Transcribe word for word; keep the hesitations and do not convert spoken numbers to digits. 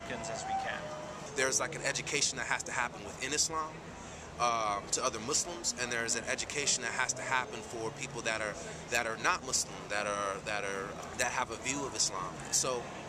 as we can. There's like an education that has to happen within Islam um, to other Muslims, and there's an education that has to happen for people that are that are not Muslim, that are that are that have a view of Islam. So